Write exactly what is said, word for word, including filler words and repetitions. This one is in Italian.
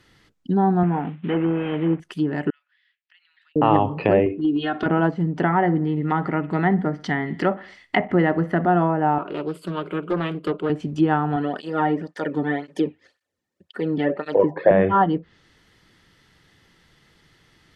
No, no, no, devi, devi scriverlo. Prendi un Ah, foglio ok. bianco e scrivi la parola centrale, quindi il macro argomento al centro, e poi da questa parola, da questo macro argomento, poi si diramano i vari sottoargomenti. Quindi argomenti Ok. secondari.